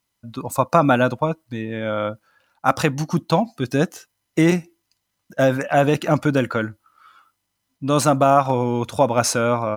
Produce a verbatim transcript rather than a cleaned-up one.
enfin pas maladroite, mais euh, après beaucoup de temps peut-être, et avec un peu d'alcool. Dans un bar aux Trois Brasseurs,